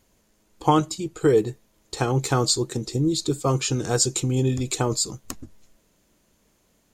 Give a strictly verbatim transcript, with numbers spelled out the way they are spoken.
Pontypridd Town Council continues to function as a community council.